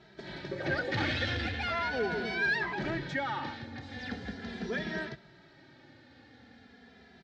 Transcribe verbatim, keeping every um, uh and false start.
Oh, good job. Player